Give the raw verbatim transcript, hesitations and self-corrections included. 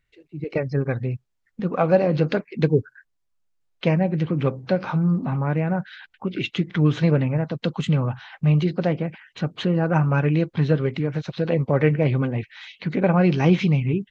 जो चीजें कैंसिल कर दे। देखो अगर जब तक देखो क्या है ना कि देखो जब तक हम हमारे यहाँ ना कुछ स्ट्रिक्ट रूल्स नहीं बनेंगे ना तब तक कुछ नहीं होगा। मेन चीज पता है क्या है? सबसे ज्यादा हमारे लिए प्रिजर्वेटिव या फिर सबसे ज्यादा इंपॉर्टेंट क्या है? Human life. क्योंकि अगर हमारी लाइफ ही नहीं रही